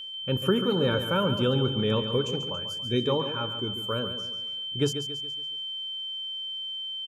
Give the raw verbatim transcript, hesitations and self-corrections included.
And frequently I found dealing with male coaching clients, they don't have good friends. Because